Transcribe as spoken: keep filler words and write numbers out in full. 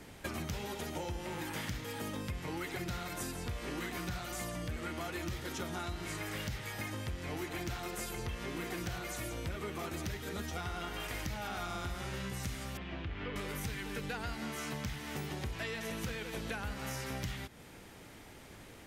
Pole to pole, we can dance, we can dance. Everybody look at your hands. We can dance, we can dance. Everybody's making a chance. Well, it's safe to dance. Yes, it's safe to dance.